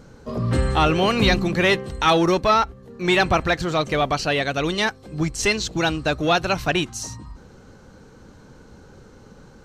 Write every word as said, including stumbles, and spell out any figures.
Al món, i en concret a Europa, miren perplexos el que va passar ahir a Catalunya, vuit-cents quaranta-quatre ferits.